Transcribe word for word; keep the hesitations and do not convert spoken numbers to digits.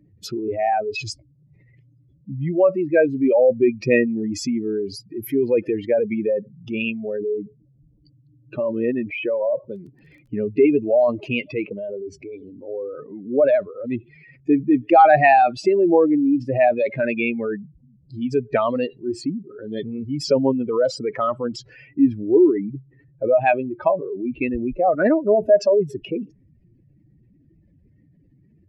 absolutely have. It's just, you want these guys to be all Big Ten receivers. It feels like there's got to be that game where they come in and show up, and you know David Long can't take them out of this game or whatever. I mean, they've, they've got to have Stanley Morgan needs to have that kind of game where he's a dominant receiver, and that he's someone that the rest of the conference is worried about having to cover week in and week out. And I don't know if that's always the case.